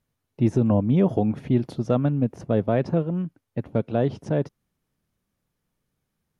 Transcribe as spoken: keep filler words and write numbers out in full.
Diese Normierung fiel zusammen mit zwei weiteren, etwa gleichzeitig